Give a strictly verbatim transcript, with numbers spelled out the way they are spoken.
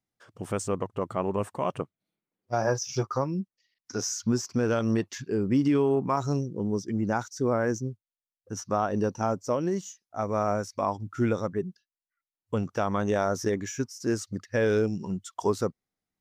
Professor Doktor Karl-Rudolf Korte. Ja, herzlich willkommen. Das müssten wir dann mit äh, Video machen, um es irgendwie nachzuweisen. Es war in der Tat sonnig, aber es war auch ein kühlerer Wind. Und da man ja sehr geschützt ist mit Helm und großer